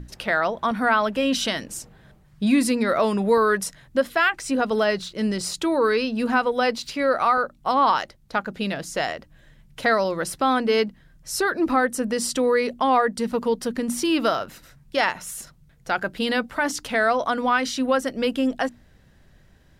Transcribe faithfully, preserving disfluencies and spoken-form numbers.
Carroll on her allegations. Using your own words, the facts you have alleged in this story you have alleged here are odd, Tacopino said. Carroll responded, certain parts of this story are difficult to conceive of. Yes. Tacopina pressed Carroll on why she wasn't making a